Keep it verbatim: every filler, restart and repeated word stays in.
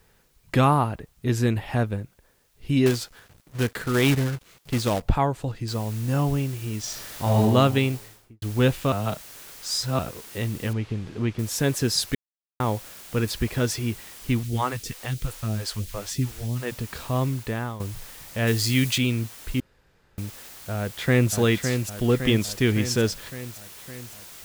God is in heaven. He is the creator. He's all-powerful. He's all-knowing. He's all-loving. He's with us. So, and, and we can we can sense his spirit now, but it's because he, he wanted to empathize with us. He wanted to come down, as Eugene Peterson uh, translates uh, trans, Philippians uh, trans, two. He trans, says, trans, trans,